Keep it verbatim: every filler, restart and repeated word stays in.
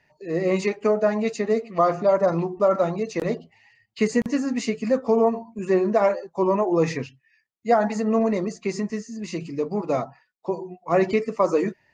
e, enjektörden geçerek, valflerden, looplardan geçerek kesintisiz bir şekilde kolon üzerinde kolona ulaşır. Yani bizim numunemiz kesintisiz bir şekilde burada hareketli faza yük